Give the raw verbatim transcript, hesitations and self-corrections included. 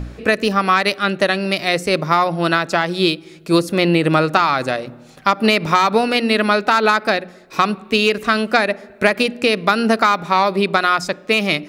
प्रति हमारे अंतरंग में ऐसे भाव होना चाहिए कि उसमें निर्मलता आ जाए। अपने भावों में निर्मलता लाकर हम तीर्थंकर प्रकृति के बंध का भाव भी बना सकते हैं